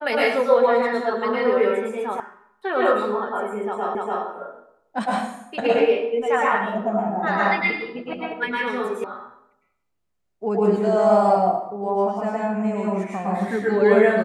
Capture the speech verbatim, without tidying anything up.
每次做过山车旁边都有人尖叫，这有什么不好尖叫的？避免吓人。那那你你会关这种情况？我觉得我好像没有尝试过任